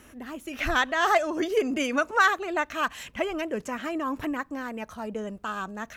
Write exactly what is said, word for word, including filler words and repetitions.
ได้สิคะได้โอ้ยยินดีมากๆเลยล่ะค่ะถ้าอย่างนั้นเดี๋ยวจะให้น้องพนักงานเนี่ยคอยเดินตามนะคะ